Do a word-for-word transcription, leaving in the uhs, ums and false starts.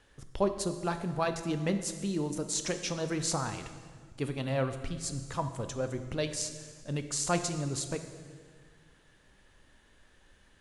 with points of black and white the immense fields that stretch on every side, giving an air of peace and comfort to every place, and exciting in the spec...